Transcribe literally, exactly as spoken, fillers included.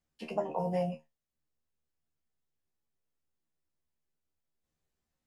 في كده من الأغنية.